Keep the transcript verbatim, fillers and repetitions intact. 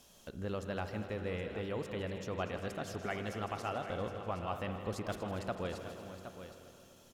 de los de la gente de, de Yoast, que ya han hecho varias de estas. Su plugin es una pasada, pero cuando hacen cositas como esta, pues